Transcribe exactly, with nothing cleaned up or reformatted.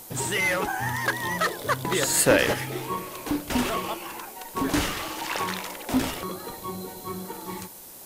Save. Save.